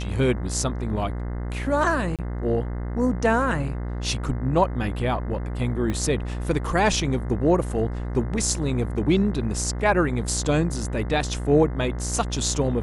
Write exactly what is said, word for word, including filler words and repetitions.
she heard was something like, "Cry," or "We'll die." She could not make out what the kangaroo said, for the crashing of the waterfall, the whistling of the wind, and the scattering of stones as they dashed forward made such a storm of